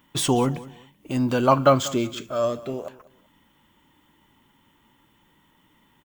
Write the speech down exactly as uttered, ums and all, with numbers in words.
episode in the lockdown stage. Uh, so